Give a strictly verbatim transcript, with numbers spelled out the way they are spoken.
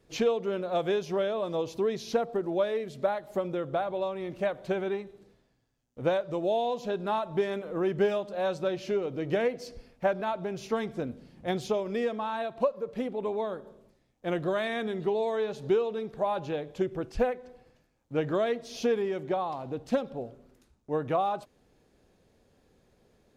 children of Israel in those three separate waves back from their Babylonian captivity, that the walls had not been rebuilt as they should. The gates had not been strengthened. And so Nehemiah put the people to work in a grand and glorious building project to protect the great city of God, the temple where God's